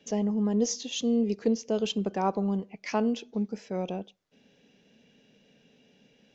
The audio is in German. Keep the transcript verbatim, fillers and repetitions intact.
seine humanistischen wie künstlerischen Begabungen erkannt und gefördert.